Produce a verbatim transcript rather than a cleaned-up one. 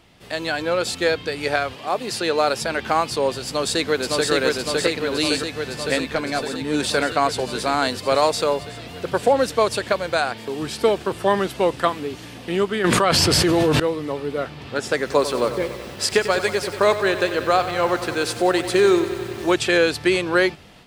And yeah, I noticed, Skip, that you have obviously a lot of center consoles. It's no secret that Cigarette is taking the lead and coming out with new center console designs, but also the performance boats are coming back. We're still a performance boat company, and you'll be impressed to see what we're building over there. Let's take a closer look. Okay. Skip, I think it's appropriate that you brought me over to this forty-two, which is being rigged